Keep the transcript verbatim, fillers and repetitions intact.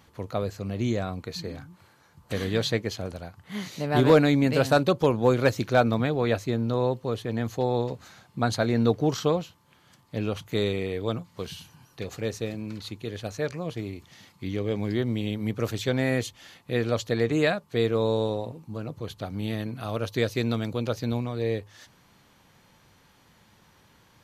por cabezonería, aunque sea. Pero yo sé que saldrá. Y bueno, y mientras bien. tanto, pues voy reciclándome, voy haciendo, pues en Enfo van saliendo cursos en los que, bueno, pues te ofrecen si quieres hacerlos y, y yo veo muy bien. Mi, mi profesión es, es la hostelería, pero bueno, pues también ahora estoy haciendo, me encuentro haciendo uno de